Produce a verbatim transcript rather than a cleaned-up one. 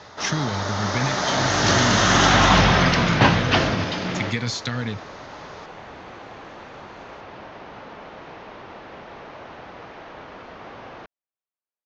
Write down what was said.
Trua, the rabbinic call to get us started.